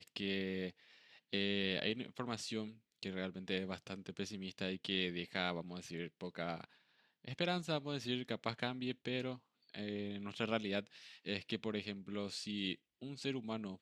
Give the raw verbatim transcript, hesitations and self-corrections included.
es que eh, hay una información que realmente es bastante pesimista y que deja, vamos a decir, poca esperanza, vamos a decir, capaz cambie, pero eh, nuestra realidad es que, por ejemplo, si un ser humano